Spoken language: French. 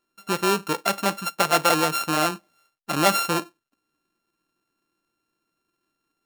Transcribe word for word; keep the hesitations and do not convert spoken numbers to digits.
tiré de Atlantic Paradise Island, un afro